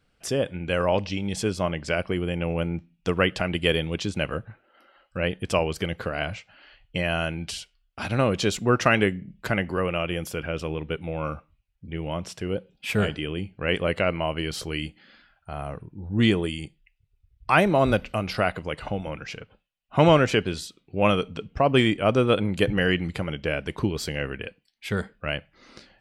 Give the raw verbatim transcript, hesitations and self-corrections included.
That's it. And they're all geniuses on exactly when they know when the right time to get in, which is never, right? It's always going to crash. And I don't know. It's just, we're trying to kind of grow an audience that has a little bit more nuance to it. Sure. Ideally, right? Like I'm obviously uh, really, I'm on the on track of like home ownership. Home ownership is one of the, the probably other than getting married and becoming a dad, the coolest thing I ever did. Sure. Right.